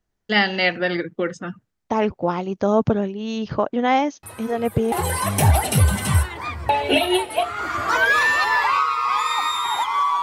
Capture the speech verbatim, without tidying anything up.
La nerd del curso. tal cual y todo prolijo. Y una vez ella le pide,